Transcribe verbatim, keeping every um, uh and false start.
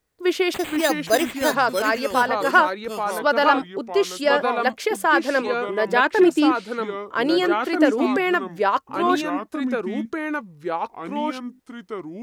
विशेषज्ञ वरिष्ठः कार्यपालकः स्वदलम् उद्दिश्य लक्ष्यसाधनं न जातमिति अनियन्त्रितरूपेण व्याक्रोश